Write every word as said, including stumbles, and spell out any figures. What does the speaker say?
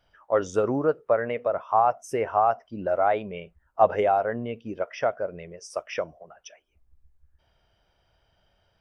और जरूरत पड़ने पर हाथ से हाथ की लड़ाई में अभयारण्य की रक्षा करने में सक्षम होना चाहिए।